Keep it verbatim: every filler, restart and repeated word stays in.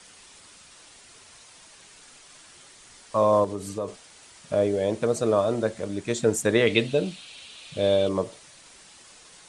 اه بالظبط. ايوه، يعني انت مثلا لو عندك ابلكيشن سريع جدا، آه، ما